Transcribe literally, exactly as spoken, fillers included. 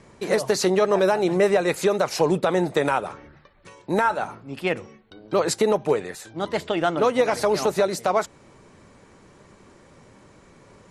Este señor no me da ni media lección de absolutamente nada. Nada. Ni quiero. No, es que no puedes. No te estoy dando... No llegas a un socialista vasco...